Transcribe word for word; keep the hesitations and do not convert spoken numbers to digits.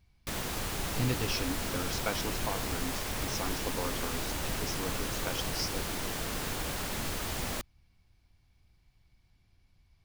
In addition, there are specialist art rooms and science laboratories to facilitate specialist study.